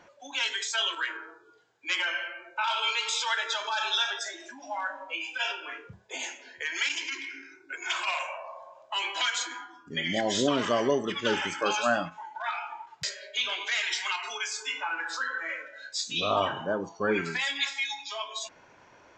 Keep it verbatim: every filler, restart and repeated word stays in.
Who gave accelerate? Nigga, I will make sure that your body levitates. You are a featherweight. Damn. And me? No. I'm punching. Yeah, Marv Warner's all over the place this first round. He gonna vanish when I pull this stick out of the trick bag. Wow, that was crazy.